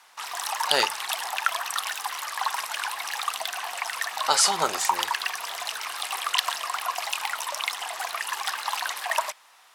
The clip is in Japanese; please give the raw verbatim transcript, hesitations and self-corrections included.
はい。あ、そうなんですね。